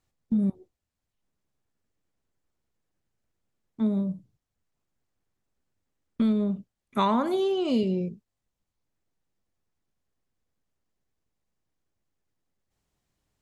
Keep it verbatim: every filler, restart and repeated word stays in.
응, 응, 응. 아니,